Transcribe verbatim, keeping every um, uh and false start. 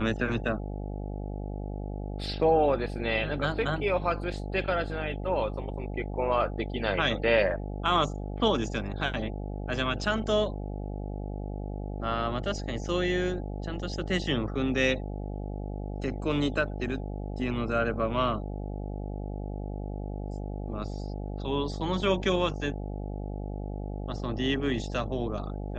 めちゃめちゃ。そうですね。なんか席を外してからじゃないと、そもそも結婚はできないので。はい、ああ、そうですよね。はい。あ、じゃあまあちゃんと、ああ、まあ確かにそういうちゃんとした手順を踏んで結婚に至ってるっていうのであれば、まあ、まあ、そ, その状況はぜ、まあ、その ディーブイ した方が